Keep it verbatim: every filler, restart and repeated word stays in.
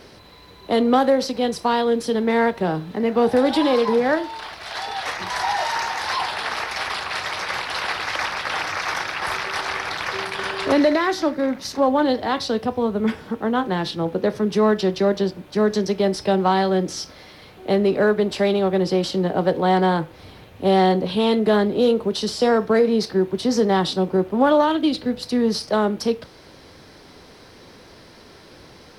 and Mothers Against Violence in America, and they both originated here. And the national groups, well, one is actually a couple of them are not national, but they're from Georgia, Georgia's, Georgians Against Gun Violence, and the Urban Training Organization of Atlanta, and Handgun Incorporated, which is Sarah Brady's group, which is a national group. And what a lot of these groups do is um, take